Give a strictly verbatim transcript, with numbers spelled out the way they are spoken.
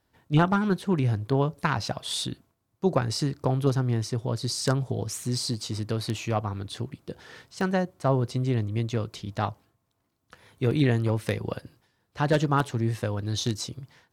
你要帮他们处理很多大小事，不管是工作上面的事或是生活私事，其实都是需要帮他们处理的。像在找我经纪人里面就有提到，有艺人有绯闻，他就要去帮他处理绯闻的事情，